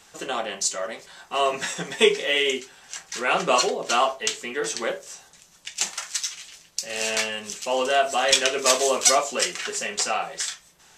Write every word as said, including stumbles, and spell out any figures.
with the knot end starting, um, make a round bubble about a finger's width, and follow that by another bubble of roughly the same size.